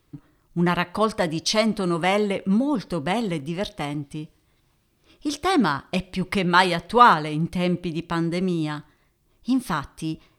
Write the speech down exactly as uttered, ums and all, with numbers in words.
una raccolta di cento novelle molto belle e divertenti. Il tema è più che mai attuale in tempi di pandemia. Infatti,